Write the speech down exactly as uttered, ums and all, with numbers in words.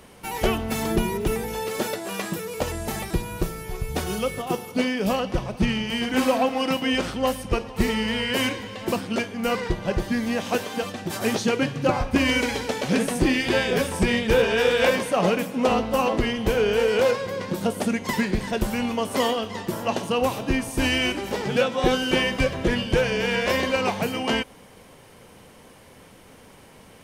لا تقضيها تعتير، العمر بيخلص بكير، مخلقنا بهالدنيا حتى نعيشها بالتعتير. هالزينة هالزينة سهرتنا طويلة، خسرك بيخلي المصار لحظة واحدة يصير. لما اللي دق الليلة الحلوة